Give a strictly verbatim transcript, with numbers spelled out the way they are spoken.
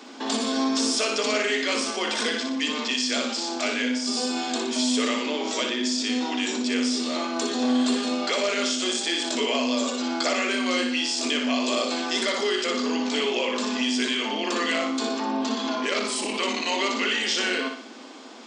Сотвори, Господь, хоть пятьдесят овец, все равно в Одессе будет тесно. Говорят, что здесь бывала королева из Непала и какой-то крупный лорд из Оренбурга. И отсюда много ближе